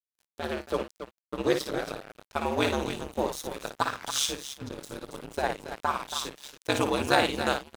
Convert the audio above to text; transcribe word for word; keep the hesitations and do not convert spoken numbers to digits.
但是总总归起来了，他们未能赢过所谓的大势，这个所谓的文在寅的大势。但是文在寅呢，